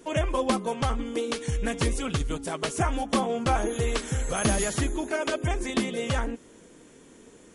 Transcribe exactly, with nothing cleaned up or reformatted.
urembo wako mami na jinsi ulivyotabasamu kwa umbali baada ya siku kadhaa penzi lilianza